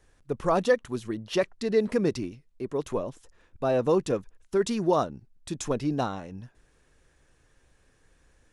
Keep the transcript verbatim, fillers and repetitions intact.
The project was rejected in committee, April twelfth, by a vote of thirty-one to twenty-nine.